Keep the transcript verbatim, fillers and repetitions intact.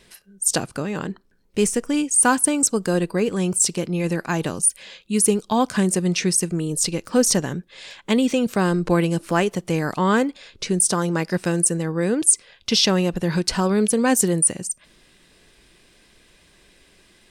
stuff going on. Basically, Sasaengs will go to great lengths to get near their idols, using all kinds of intrusive means to get close to them. Anything from boarding a flight that they are on, to installing microphones in their rooms, to showing up at their hotel rooms and residences.